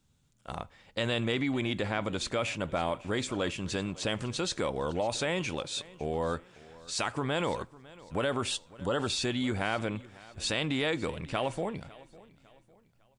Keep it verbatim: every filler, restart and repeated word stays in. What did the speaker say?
Uh, and then maybe we need to have a discussion about race relations in San Francisco or Los Angeles or Sacramento or whatever, whatever city you have in San Diego in California.